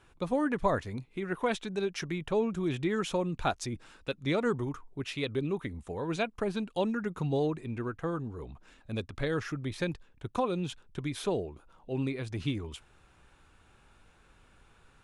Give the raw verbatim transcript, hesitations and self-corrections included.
Before departing, he requested that it should be told to his dear son Patsy that the other boot which he had been looking for was at present under the commode in the return room, and that the pair should be sent to Cullen's to be sold, only as the heels